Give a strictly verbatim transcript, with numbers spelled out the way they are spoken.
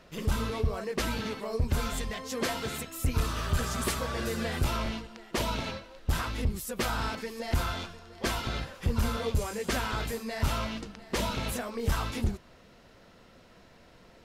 And you don't wanna be your own reason that you'll never succeed, cause you swimming in that. How can you survive in that? And you don't wanna dive in that. Tell me how can you